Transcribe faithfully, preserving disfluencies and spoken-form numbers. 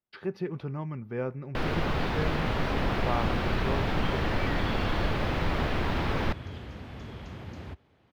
Schritte unternommen werden, um sicherzustellen, dass dieses Verfahren in solchen